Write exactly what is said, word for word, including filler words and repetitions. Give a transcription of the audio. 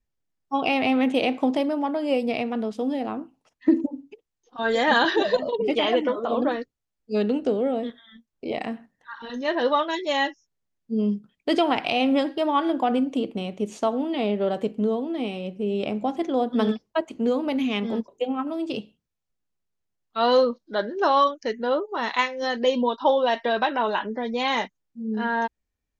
Không, em em em thì em không thấy mấy món đó ghê, nhà em ăn đồ sống ghê lắm. Ồ vậy hả? Chắc chắn Vậy thì em cũng thử tủ luôn. rồi. Người đúng tuổi Ừ, rồi. Dạ. ừ. À, nhớ thử món đó nha. Ừ. Nói chung là em những cái món liên quan đến thịt này, thịt sống này, rồi là thịt nướng này thì em quá thích luôn. Mà nghe Ừ. nói thịt nướng bên Hàn cũng Ừ. nổi tiếng lắm đúng không chị? Ừ, đỉnh luôn, thịt nướng mà ăn ờ, đi mùa thu là trời bắt đầu lạnh rồi nha. Ừ. À,